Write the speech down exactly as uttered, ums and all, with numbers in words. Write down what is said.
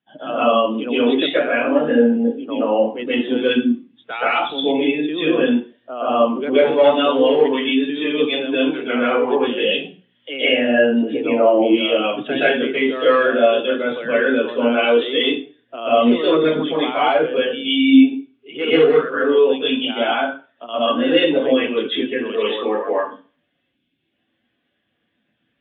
Um, you know, we just got Madeline and, you know, made some good stops when we needed to, and um, we got the ball down low where we needed to against them because they're not really big. And, you know, we uh, decided to face guard uh, their best player that's going to Iowa State. Um, he's still number twenty-five, but he, he hit work for every little thing he got. Um, and then the only with two kids that really scored for him.